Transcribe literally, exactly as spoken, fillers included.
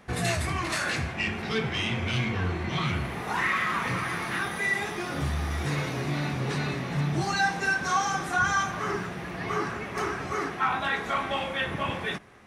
It could be number one. I like to move it, move it.